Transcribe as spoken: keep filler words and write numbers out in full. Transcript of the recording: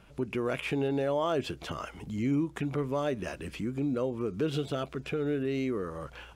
with direction in their lives at times. You can provide that. If you can know of a business opportunity or